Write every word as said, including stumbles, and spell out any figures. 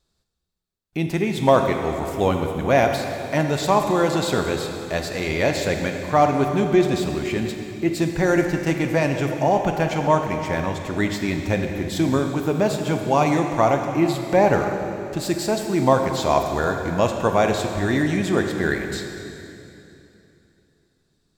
In today's market overflowing with new apps and the software as a service, S A A S segment crowded with new business solutions, it's imperative to take advantage of all potential marketing channels to reach the intended consumer with a message of why your product is better. To successfully market software, you must provide a superior user experience.